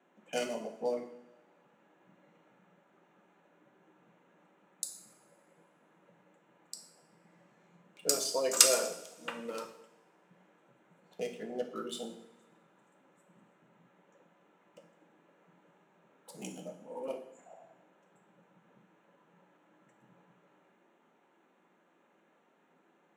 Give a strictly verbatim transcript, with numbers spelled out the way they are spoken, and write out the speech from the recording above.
Pen on the plug. Just like that. And uh, take your nippers and clean it up a little bit.